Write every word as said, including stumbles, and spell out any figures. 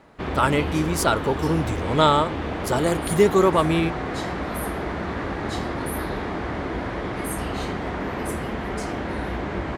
ताणें टीव्ही सारको करून दिलो ना जाल्यार कितें करप आमी?